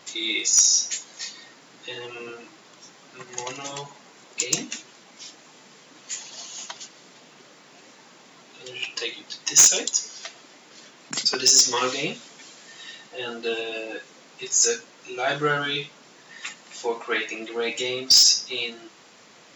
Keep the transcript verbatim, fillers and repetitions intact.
is um, mono gain. I should take it to this side. So this is monogain, and uh, it's a library for creating gray games in